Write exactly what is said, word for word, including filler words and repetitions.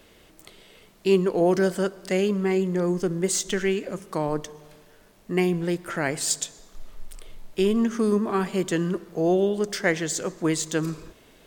in order that they may know the mystery of God, namely Christ, in whom are hidden all the treasures of wisdom